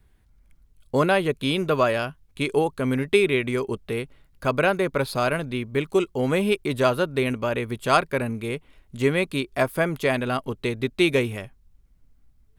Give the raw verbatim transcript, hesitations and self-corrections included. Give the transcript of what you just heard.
ਉਨ੍ਹਾਂ ਯਕੀਨ ਦਿਵਾਇਆ ਕਿ ਉਹ ਕਮਿਊਨਿਟੀ ਰੇਡੀਓ ਉੱਤੇ ਖ਼ਬਰਾਂ ਦੇ ਪ੍ਰਸਾਰਣ ਦੀ ਬਿਲਕੁਲ ਉਵੇਂ ਹੀ ਇਜਾਜ਼ਤ ਦੇਣ ਬਾਰੇ ਵਿਚਾਰ ਕਰਨਗੇ ਜਿਵੇਂ ਕਿ ਐੱਫ ਐੱਮ ਚੈਨਲਾਂ ਉੱਤੇ ਦਿੱਤੀ ਗਈ ਹੈ।